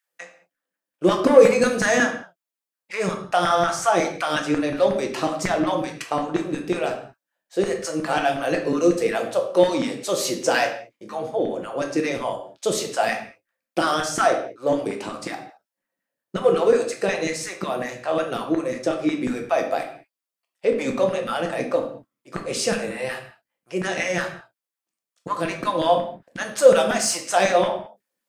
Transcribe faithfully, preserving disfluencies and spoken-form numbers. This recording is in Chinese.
偌古伊你敢知影？迄吼担屎担尿呢，拢袂偷食，拢袂偷啉就对啦。所以庄稼人来咧学了一个人足古意，足实在。伊讲好呐，阮即个吼足实在，担屎拢袂偷食。那么落尾有一届呢，细个呢，甲阮老母呢走去庙里拜拜。迄庙公呢嘛咧甲伊讲，伊讲会少年个啊，囡仔个啊，我甲你讲哦，咱做人爱实在哦。